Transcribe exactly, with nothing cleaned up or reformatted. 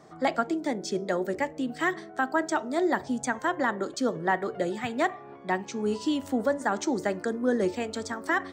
lại có tinh thần chiến đấu với các team khác và quan trọng nhất là khi Trang Pháp làm đội trưởng là đội đấy hay nhất. Đáng chú ý khi Phù Vân giáo chủ dành cơn mưa lời khen cho Trang Pháp